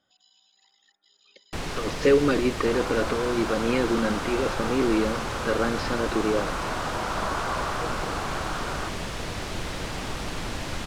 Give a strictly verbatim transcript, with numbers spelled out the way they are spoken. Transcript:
El seu marit era pretor i venia d'una antiga família de rang senatorial.